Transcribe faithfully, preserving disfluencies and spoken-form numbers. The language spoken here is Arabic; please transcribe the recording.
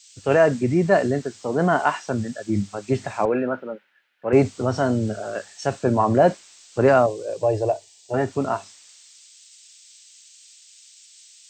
الطريقة الجديدة اللي أنت تستخدمها أحسن من القديمة، ما تجيش تحوّل لي مثلًا طريقة مثلًا آآ حساب في المعاملات طريقة بايظة لأ، طريقة تكون أحسن.